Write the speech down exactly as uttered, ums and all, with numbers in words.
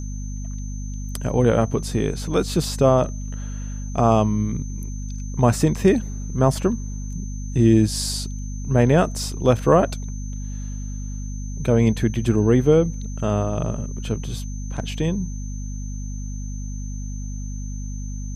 our audio outputs here. So let's just start. Um, my synth here, Maelstrom, is main outs, left, right, going into a digital reverb, uh, which I've just patched in.